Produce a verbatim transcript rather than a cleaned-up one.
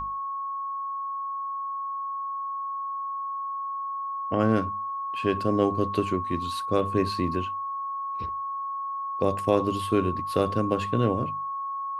Aynen. Şeytanın Avukatı da çok iyidir. Scarface iyidir. Godfather'ı söyledik. Zaten başka ne var?